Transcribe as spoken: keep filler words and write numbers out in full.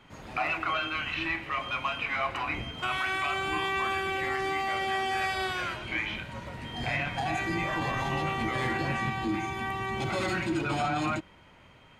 I am Commander Rishi from the Montreal Police. I'm responsible for the security of this demonstration. I am sending you for a moment to your attention, please. According to the dialogue.